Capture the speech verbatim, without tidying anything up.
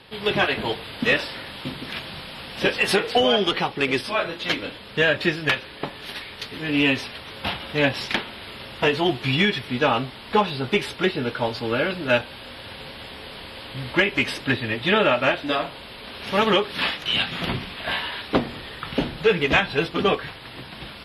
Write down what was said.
Mechanical. Yes. So, so it's all quite, the coupling is quite an achievement. Yeah, it is, isn't it? It really is. Yes. And it's all beautifully done. Gosh, there's a big split in the console there, isn't there? Great big split in it. Do you know that, Matt? No. Well, have a look. Yeah. I don't think it matters, but look.